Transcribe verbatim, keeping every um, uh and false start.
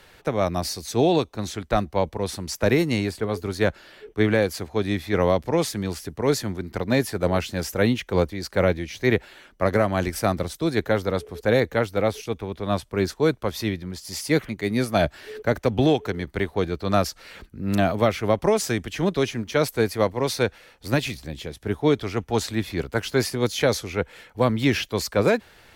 Она социолог, консультант по вопросам старения. Если у вас, друзья, появляются в ходе эфира вопросы, милости просим в интернете, домашняя страничка Латвийское радио четыре, программа «Александр Студия». Каждый раз повторяю, каждый раз что-то вот у нас происходит, по всей видимости, с техникой. Не знаю, как-то блоками приходят у нас ваши вопросы, и почему-то очень часто эти вопросы, значительная часть, приходит уже после эфира. Так что если вот сейчас уже вам есть что сказать,